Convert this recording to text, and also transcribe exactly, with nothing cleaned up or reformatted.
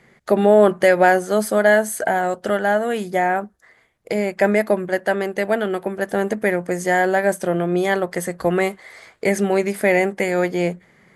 Como te vas dos horas a otro lado y ya eh, cambia completamente, bueno, no completamente, pero pues ya la gastronomía, lo que se come es muy diferente. Oye,